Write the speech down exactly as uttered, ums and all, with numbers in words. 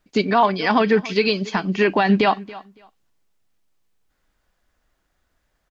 警告你，然后就直接给你强制关掉。